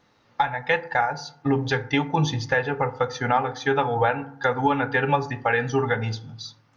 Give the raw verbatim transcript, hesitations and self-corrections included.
En aquest cas, l'objectiu consisteix a perfeccionar l'acció de govern que duen a terme els diferents organismes.